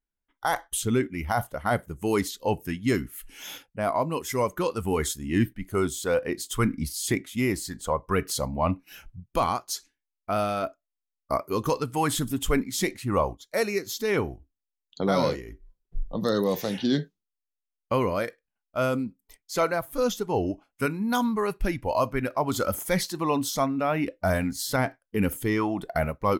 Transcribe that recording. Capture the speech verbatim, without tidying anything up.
absolutely have to have the voice of the youth. Now, I'm not sure I've got the voice of the youth because uh, it's twenty-six years since I bred someone, but uh, I've got the voice of the twenty-six-year-olds. Elliot Steele, hello. How are you? I'm very well, thank you. All right. Um, so now, first of all, the number of people I've been, I was at a festival on Sunday and sat in a field and a bloke